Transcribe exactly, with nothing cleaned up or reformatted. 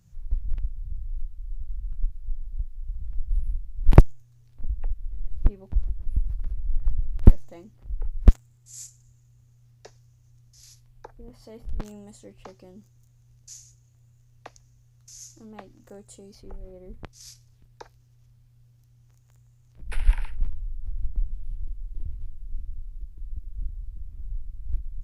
People shifting. Yes, I see Mister Chicken. I might go chase you later.